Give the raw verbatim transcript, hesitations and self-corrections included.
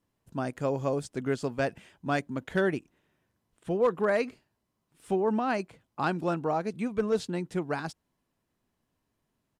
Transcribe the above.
my co-host, the Grizzle vet, Mike McCurdy. For Greg, for Mike, I'm Glenn Brockett. You've been listening to Rast.